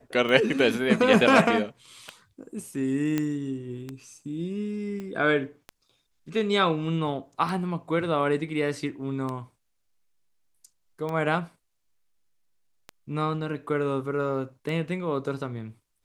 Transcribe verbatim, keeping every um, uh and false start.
Correcto, ese te pillaste rápido. Sí, sí. A ver, yo tenía uno. Ah, no me acuerdo ahora, te quería decir uno. ¿Cómo era? No, no recuerdo, pero te- tengo otros también.